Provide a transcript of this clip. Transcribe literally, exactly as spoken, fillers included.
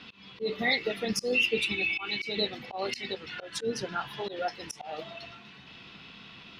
The apparent differences between the quantitative and qualitative approaches are not fully reconciled.